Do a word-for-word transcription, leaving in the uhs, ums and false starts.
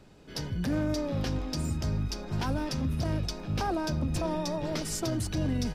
Girls, I like them fat, I like them tall, some skinny.